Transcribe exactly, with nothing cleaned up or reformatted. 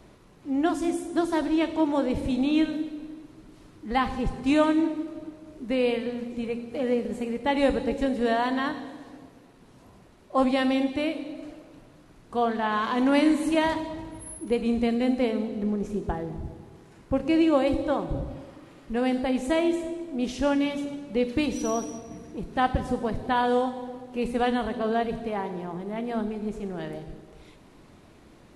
No, sé, no sabría cómo definir la gestión del, direct, del secretario de Protección Ciudadana, obviamente con la anuencia del intendente municipal. ¿Por qué digo esto? noventa y seis millones de pesos está presupuestado que se van a recaudar este año, en el año dos mil diecinueve.